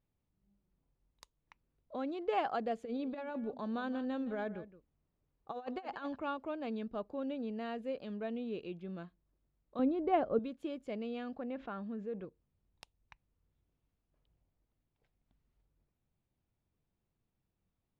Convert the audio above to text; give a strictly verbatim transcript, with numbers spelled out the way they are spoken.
Onyi dɛ ɔdasanyi biara bu ɔman no ne mbra do. Ɔwɔ dɛ ankorankoro na nyimpakuw no nyinaa dze mbra no yɛ adwuma. Onyi dɛ obi tietia ne yɔnko ne fanhodzi do.